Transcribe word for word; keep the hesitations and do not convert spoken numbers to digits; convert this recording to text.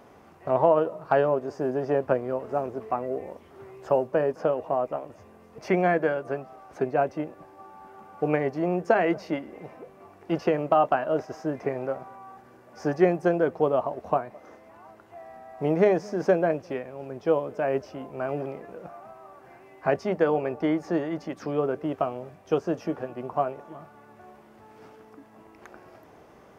然后还有就是这些朋友这样子帮我筹备策划这样子。亲爱的陈陈嘉静，我们已经在一起一千八百二十四天了，时间真的过得好快。明天是圣诞节，我们就在一起满五年了。还记得我们第一次一起出游的地方就是去垦丁跨年吗？